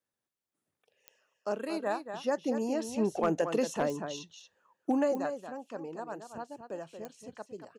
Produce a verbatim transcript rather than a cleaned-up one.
Herrera ja tenia cinquanta-tres anys, una edat francament avançada per a fer-se capellà.